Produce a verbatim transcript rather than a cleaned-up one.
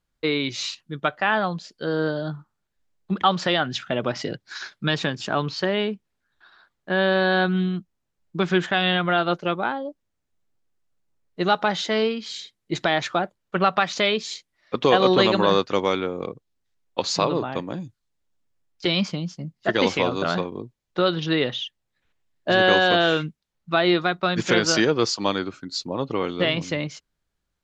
Depois vim para cá, almoce- ah, almocei antes, porque era para cedo. Mas antes almocei. ahm, Depois fui buscar a minha namorada ao trabalho. E lá para as seis. Isto para aí às quatro. Depois lá para as seis, A tua, ela a tua liga-me namorada trabalha ao no sábado Mar. também? O Sim, sim, sim. que é Já que te ela disse faz ela ao também. sábado? Todos os dias. Mas o que é que ela faz? Ah, vai, vai para uma empresa. Diferencia da semana e do fim de semana o trabalho dela? Sim, Ou não? sim, sim.